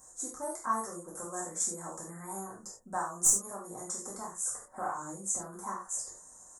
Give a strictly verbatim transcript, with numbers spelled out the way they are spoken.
She played idly with the letter she held in her hand, balancing it on the edge of the desk, her eyes downcast.